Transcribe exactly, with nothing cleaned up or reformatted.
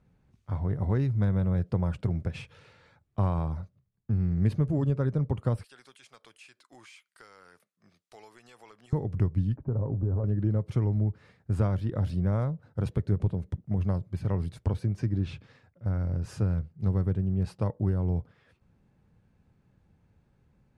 Ahoj, ahoj, mé jméno je Tomáš Trumpeš. A my jsme původně tady ten podcast chtěli totiž natočit už k polovině volebního období, která uběhla někdy na přelomu září a října, respektive potom možná by se dalo říct v prosinci, když se nové vedení města ujalo